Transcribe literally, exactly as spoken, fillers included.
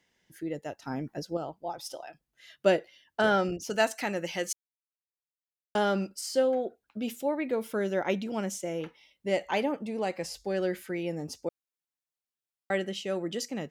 food at that time as well. Well, I still am. But um, yeah. so that's kind of the head. Um, so before we go further, I do want to say that I don't do like a spoiler free and then spoiler part of the show. We're just going to